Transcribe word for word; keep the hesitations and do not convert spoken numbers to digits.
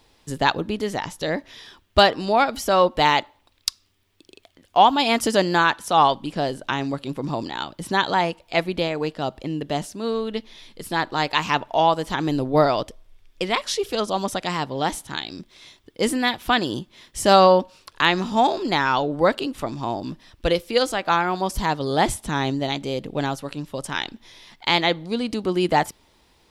That would be disaster. But more of so that all my answers are not solved because I'm working from home now. It's not like every day I wake up in the best mood. It's not like I have all the time in the world. It actually feels almost like I have less time. Isn't that funny? So I'm home now, working from home, but it feels like I almost have less time than I did when I was working full time. And I really do believe that's